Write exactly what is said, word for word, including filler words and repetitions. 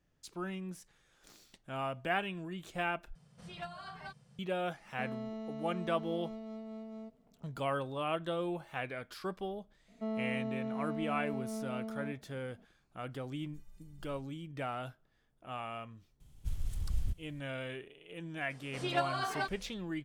Springs. Uh, batting recap. Ida had one double. Garlado had a triple. And an R B I was uh, credited to uh, Galida um, in, uh, in that game one. So pitching recap.